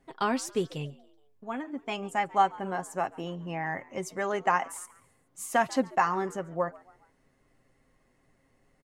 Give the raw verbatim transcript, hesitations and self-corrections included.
are speaking. One of the things I've loved the most about being here is really that's such a balance of work